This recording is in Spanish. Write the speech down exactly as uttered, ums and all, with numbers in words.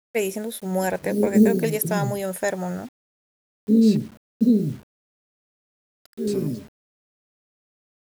prediciendo su muerte, porque creo que él ya estaba muy enfermo, ¿no? Sí. Sí.